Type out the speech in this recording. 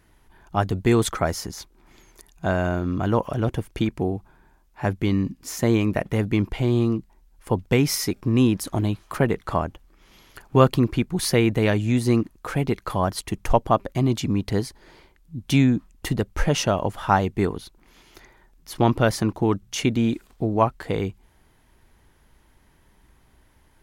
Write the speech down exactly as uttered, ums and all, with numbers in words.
are the bills crisis. Um, a lot, a lot of people have been saying that they've been paying for basic needs on a credit card. Working people say they are using credit cards to top up energy meters due to the pressure of high bills. It's one person called Chidi Uwake